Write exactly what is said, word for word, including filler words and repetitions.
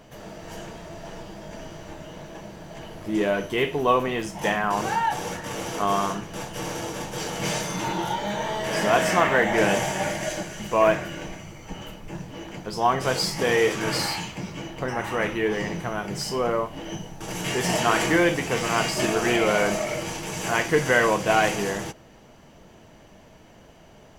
The uh, gate below me is down. Um, so that's not very good. But as long as I stay in this, pretty much right here, they're going to come at me slow. This is not good because I'm going to have to super reload. And I could very well die here.